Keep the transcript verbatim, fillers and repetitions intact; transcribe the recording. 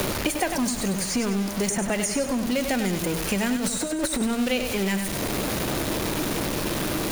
Esta construcción desapareció completamente, quedando solo su nombre en la